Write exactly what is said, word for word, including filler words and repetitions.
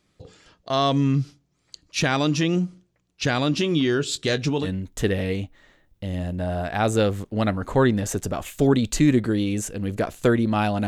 Um, challenging, challenging year, scheduling. And today, and uh, as of when I'm recording this, it's about forty-two degrees, and we've got thirty mile an